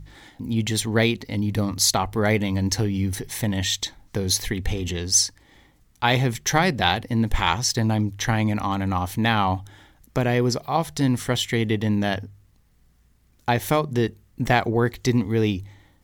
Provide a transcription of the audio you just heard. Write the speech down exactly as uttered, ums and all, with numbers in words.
You just write and you don't stop writing until you've finished those three pages. I have tried that in the past, and I'm trying it on and off now, but I was often frustrated in that I felt that that work didn't really